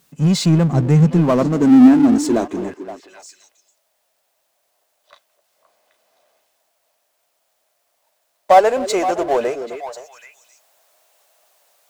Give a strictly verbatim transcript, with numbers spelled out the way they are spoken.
ഈ ശീലം അദ്ദേഹത്തിൽ വളർന്നതെന്ന് ഞാൻ മനസ്സിലാക്കുന്നു. പലരും ചെയ്തതുപോലെ